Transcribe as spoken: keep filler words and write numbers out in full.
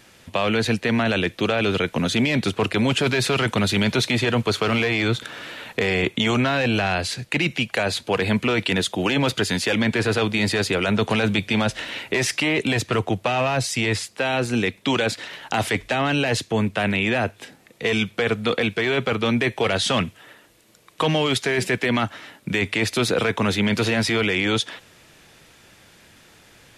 Pablo, es el tema de la lectura de los reconocimientos, porque muchos de esos reconocimientos que hicieron pues fueron leídos eh, y una de las críticas, por ejemplo, de quienes cubrimos presencialmente esas audiencias y hablando con las víctimas, es que les preocupaba si estas lecturas afectaban la espontaneidad, el, perdo- el pedido de perdón de corazón. ¿Cómo ve usted este tema de que estos reconocimientos hayan sido leídos?